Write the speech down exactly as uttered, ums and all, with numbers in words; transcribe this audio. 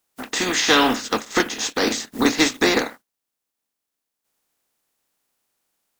two shelves of fridge space with his beer.